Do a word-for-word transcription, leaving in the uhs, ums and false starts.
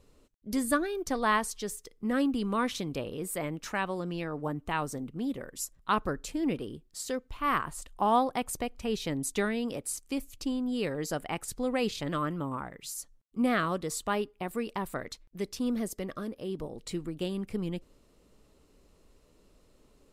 Designed to last just ninety Martian days and travel a mere one thousand meters, Opportunity surpassed all expectations during its fifteen years of exploration on Mars. Now, despite every effort, the team has been unable to regain communication.